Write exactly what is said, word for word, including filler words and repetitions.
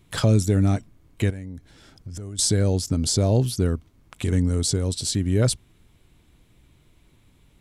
because they're not getting those sales themselves, they're getting those sales to C V S.